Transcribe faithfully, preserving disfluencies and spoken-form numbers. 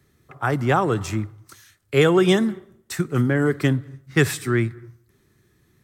ideology alien to American history